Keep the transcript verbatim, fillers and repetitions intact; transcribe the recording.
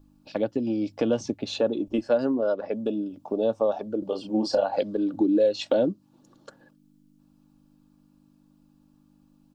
الحاجات الكلاسيك الشرقي دي فاهم. انا بحب الكنافه، بحب البسبوسه، بحب الجلاش فاهم.